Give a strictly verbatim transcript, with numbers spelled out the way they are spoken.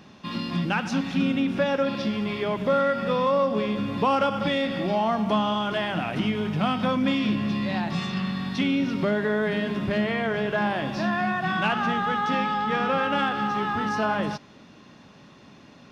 Not zucchini, fettuccine, or burgo wheat, but a big warm bun and a huge hunk of meat. Yes. Cheeseburger in paradise. Paradise. Not too particular, not too precise.